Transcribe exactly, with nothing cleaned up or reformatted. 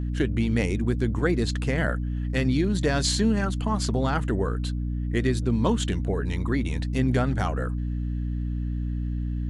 should be made with the greatest care and used as soon as possible afterwards. It is the most important ingredient in gunpowder.